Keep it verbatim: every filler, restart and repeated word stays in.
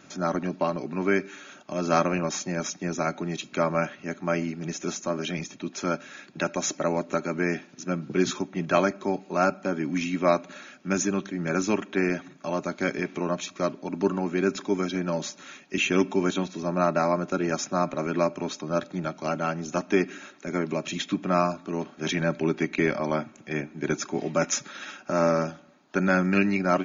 Národního plánu obnovy, ale zároveň vlastně jasně zákonně říkáme, jak mají ministerstva a veřejné instituce data spravovat tak, aby jsme byli schopni daleko lépe využívat mezi jednotlivými rezorty, ale také i pro například odbornou vědeckou veřejnost i širokou veřejnost. To znamená, dáváme tady jasná pravidla pro standardní nakládání s daty, tak aby byla přístupná pro veřejné politiky, ale i vědeckou obec. Ten milník Národního